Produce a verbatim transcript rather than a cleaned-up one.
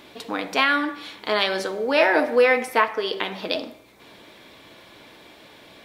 more down, and I was aware of where exactly I'm hitting.